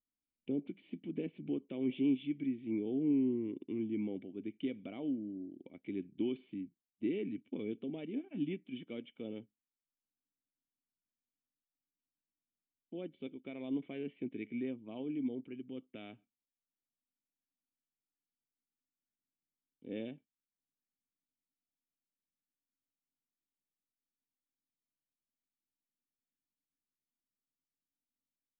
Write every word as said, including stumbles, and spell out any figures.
Tanto que se pudesse botar um gengibrezinho ou um, um limão pra poder quebrar o, aquele doce dele, pô, eu tomaria litros de caldo de cana. Pode, só que o cara lá não faz assim, eu teria que levar o limão pra ele botar. É,